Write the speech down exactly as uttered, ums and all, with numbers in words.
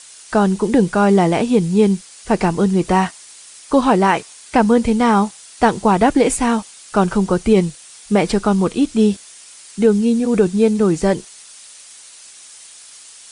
Con cũng đừng coi là lẽ hiển nhiên, phải cảm ơn người ta. Cô hỏi lại, cảm ơn thế nào? Tặng quà đáp lễ sao? Con không có tiền, mẹ cho con một ít đi. Đường Nghi Nhu đột nhiên nổi giận.